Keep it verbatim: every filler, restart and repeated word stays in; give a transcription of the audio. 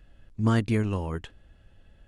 My dear Lord,